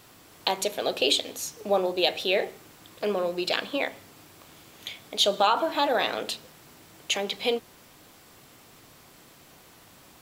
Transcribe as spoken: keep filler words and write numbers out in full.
at different locations. One will be up here, and one will be down here. And she'll bob her head around, trying to pin